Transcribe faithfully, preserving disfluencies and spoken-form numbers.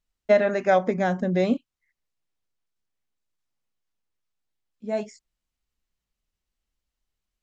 Era legal pegar também. E aí,